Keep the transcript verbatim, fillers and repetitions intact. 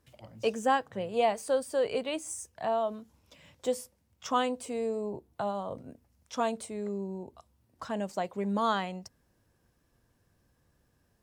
Exactly, yeah. So so it is um, just trying to um, trying to kind of like remind